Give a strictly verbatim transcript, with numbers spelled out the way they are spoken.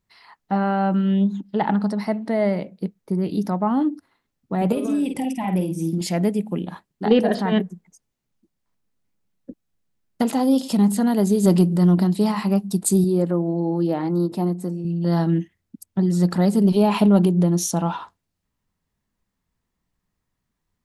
أم لا، انا كنت بحب ابتدائي طبعا، واعدادي تالتة اعدادي، مش اعدادي كلها، لا ليه بقى تالتة اشمعنى؟ اعدادي. تالتة اعدادي كانت سنة لذيذة جدا، وكان فيها حاجات كتير، ويعني كانت ال- الذكريات اللي فيها حلوة جدا الصراحة.